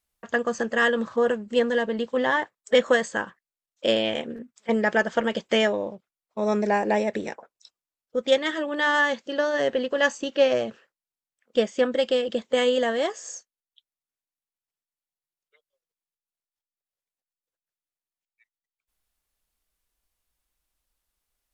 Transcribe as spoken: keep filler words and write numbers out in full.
tan concentrada a lo mejor viendo la película, dejo esa eh, en la plataforma que esté o, o donde la, la haya pillado. ¿Tú tienes algún estilo de película así que, que siempre que, que esté ahí la ves?